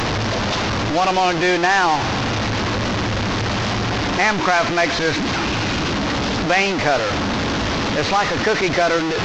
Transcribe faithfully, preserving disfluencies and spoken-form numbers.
What I'm going to do now, Amcraft makes this vein cutter. It's like a cookie cutter